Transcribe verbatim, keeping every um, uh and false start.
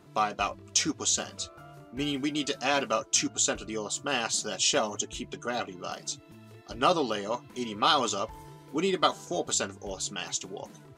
by about two percent, meaning we need to add about two percent of the Earth's mass to that shell to keep the gravity right. Another layer, eighty miles up, we need about four percent of Earth's mass to work,